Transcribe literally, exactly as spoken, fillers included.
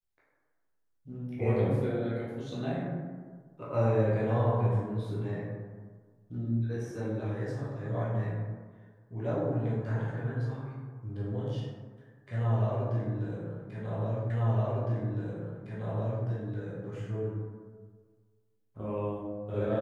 هو كان جامد. في كان في نص النهائي. آه كان اه كان في النص النهائي. مم. لسه اللي هيصعد هيروح على النهائي. ولو اللي انت عارف كمان يا صاحبي ان الماتش كان على ارض ال كان على ارض كان على ارض ال كان على ارض ال برشلونة. اه ده